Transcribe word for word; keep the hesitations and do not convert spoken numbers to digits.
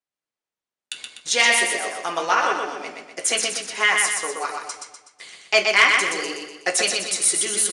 Jezebel, a mulatto woman, attempting to pass for white, and actively attempting to seduce